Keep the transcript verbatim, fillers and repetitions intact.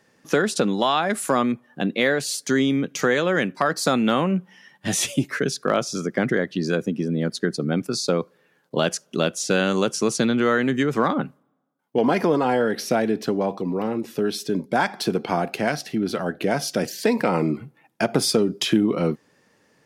Thurston live from an Airstream trailer in parts unknown as he crisscrosses the country. Actually, I think he's in the outskirts of Memphis. So let's let's uh, let's listen into our interview with Ron. Well, Michael and I are excited to welcome Ron Thurston back to the podcast. He was our guest, I think, on episode two of